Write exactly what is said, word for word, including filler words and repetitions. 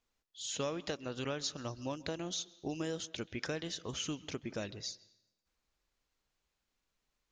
Su hábitat natural son los montanos húmedos tropicales o subtropicales.